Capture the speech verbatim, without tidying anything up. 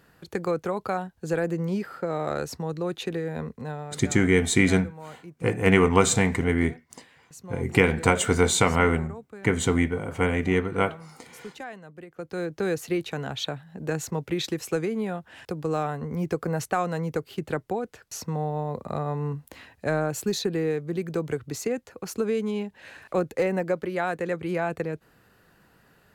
tega otroka, zaradi njih uh, smo odločili... Uh, it's a two-game season. Anyone listening can maybe uh, get in touch with us somehow and give us a wee bit of an idea about that. Случайно, rekla, to je, to je sreča naša, da smo prišli v Slovenijo. To bila ni tako enostavna, ni tako hitra pot. Smo um, uh, slišali veliko dobrih besed o Sloveniji od enega prijatelja, prijatelja.